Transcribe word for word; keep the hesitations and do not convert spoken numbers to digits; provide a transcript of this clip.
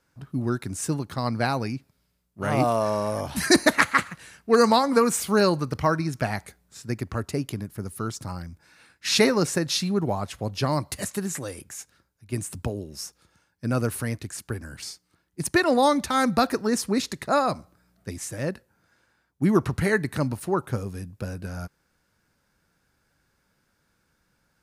who work in Silicon Valley, right? Uh. We're among those thrilled that the party is back so they could partake in it for the first time. Shayla said she would watch while John tested his legs against the bulls and other frantic sprinters. It's been a long time bucket list wish to come, they said. We were prepared to come before COVID, but uh,